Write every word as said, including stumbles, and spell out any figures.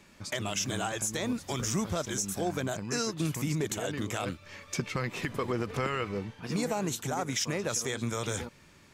Emma schneller als Dan und Rupert ist froh, wenn er irgendwie mithalten kann. Mir war nicht klar, wie schnell das werden würde.